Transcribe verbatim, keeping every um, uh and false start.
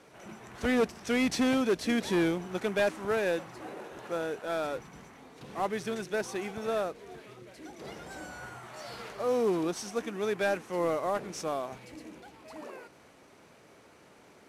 Three to three two to two two. Looking bad for red, but uh, Aubrey's doing his best to even it up. Oh, this is looking really bad for uh, Arkansas.